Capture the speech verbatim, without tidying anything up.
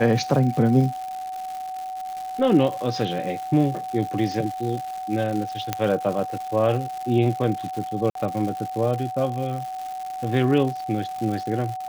É estranho para mim. Não, não, ou seja, é comum. Eu, por exemplo, na, na sexta-feira estava a tatuar e enquanto o tatuador estava-me a tatuar, eu estava a ver Reels no, no Instagram.